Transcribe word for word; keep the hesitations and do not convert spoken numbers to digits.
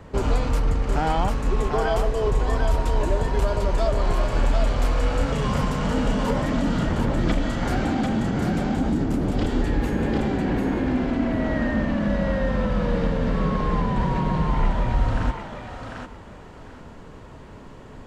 Uh-huh. We can go down a little, go down a little, and then we'll be right on the dot line.